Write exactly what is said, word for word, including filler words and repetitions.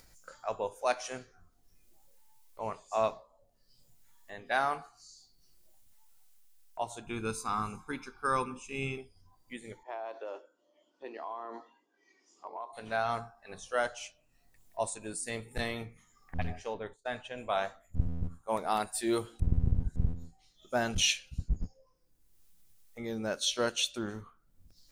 elbow flexion, going up and down. Also do this on the preacher curl machine, using a pad to pin your arm, come up and down in a stretch. Also do the same thing, adding shoulder extension by going onto the bench and getting that stretch through